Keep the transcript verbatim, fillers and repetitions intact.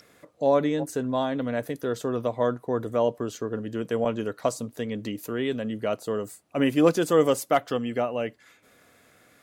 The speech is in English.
audience in mind? I mean, I think there are sort of the hardcore developers who are going to be doing, they want to do their custom thing in D three. And then you've got sort of, I mean, if you looked at sort of a spectrum, you've got like